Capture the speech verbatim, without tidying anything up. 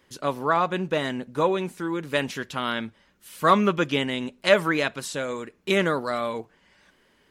of Rob and Ben going through Adventure Time from the beginning, every episode in a row.